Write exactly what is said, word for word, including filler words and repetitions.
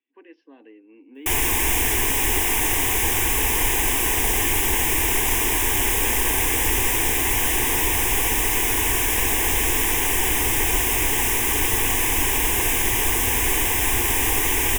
Por esse lado aí, meio...